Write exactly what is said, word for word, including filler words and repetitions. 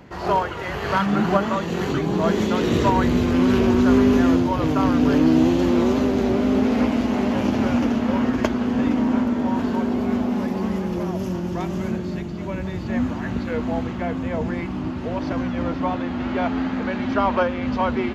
Side in Radford one ninety-three, side ninety-five, also in there as well as Darren Reed. Radford at sixty-one in his end, round turn one we go, Neil Reed, also in there as well in the, uh, the Mini Traveller in Type E.